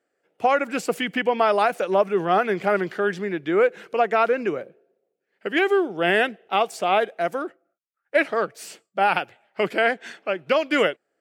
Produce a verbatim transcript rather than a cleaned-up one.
Part of just a few people in my life that love to run and kind of encouraged me to do it, but I got into it. Have you ever ran outside ever? It hurts bad, okay? Like, don't do it.